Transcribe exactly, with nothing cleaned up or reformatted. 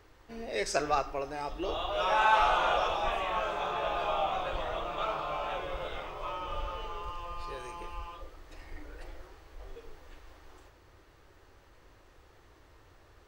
एक सलवात पढ़ दें आप लोग।